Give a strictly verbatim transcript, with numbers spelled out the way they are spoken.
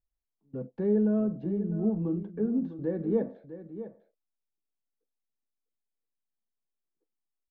The Taylor jean movement isn't dead yet.